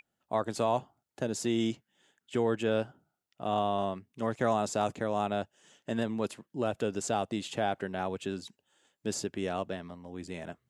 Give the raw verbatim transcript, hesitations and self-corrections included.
Arkansas, Tennessee, Georgia, um, North Carolina, South Carolina, and then what's left of the Southeast chapter now, which is Mississippi, Alabama, and Louisiana.